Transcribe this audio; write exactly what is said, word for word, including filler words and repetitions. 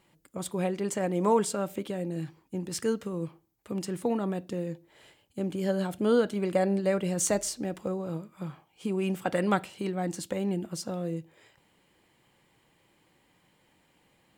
og skulle have alle deltagerne i mål, så fik jeg en, en besked på, på min telefon om, at øh, jamen, de havde haft møde, og de ville gerne lave det her sats med at prøve at, at hive en fra Danmark hele vejen til Spanien, og så... Øh,